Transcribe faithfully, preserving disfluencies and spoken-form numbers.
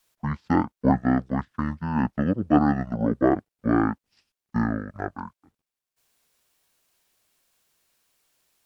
preset for the voice changer. It's a little better than the robot, but still not very good.